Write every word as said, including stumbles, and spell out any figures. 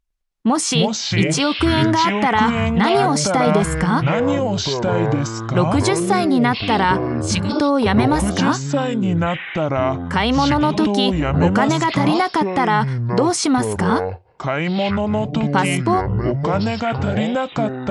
もしいちおくえんがあったら何をしたいですか？何をしたいですか？ろくじゅっさいになったら仕事を辞めますか？ろくじゅっさいになったら買い物の時お金が足りなかったらどうしますか？買い物の時お金が足りなかった